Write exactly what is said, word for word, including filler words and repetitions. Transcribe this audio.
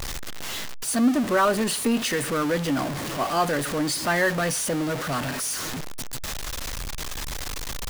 Some of the browser's features were original, while others were inspired by similar products.